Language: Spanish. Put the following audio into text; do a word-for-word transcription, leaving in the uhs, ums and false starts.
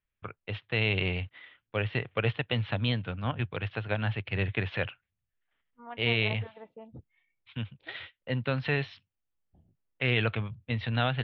por este, por ese, por este pensamiento, ¿no? Y por estas ganas de querer crecer. Muchas Eh, gracias, Graciela. entonces, eh, lo que mencionabas